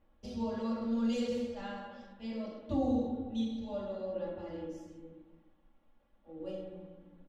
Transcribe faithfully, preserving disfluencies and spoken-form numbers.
Tu olor molesta, pero tú ni tu olor aparece. O bueno,